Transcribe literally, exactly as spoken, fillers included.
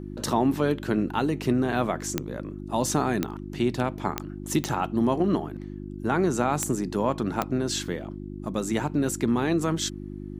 der Traumwelt können alle Kinder erwachsen werden, außer einer, Peter Pan. Zitat Nummer neun. Lange saßen sie dort und hatten es schwer, aber sie hatten es gemeinsam schwer.